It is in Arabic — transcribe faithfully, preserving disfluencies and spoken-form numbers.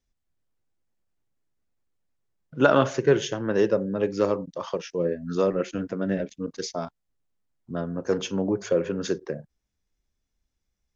لا ما افتكرش احمد عيد عبد الملك ظهر متاخر شويه، يعني ظهر ألفين وثمانية ألفين وتسعة، ما, ما كانش موجود في ألفين وستة يعني.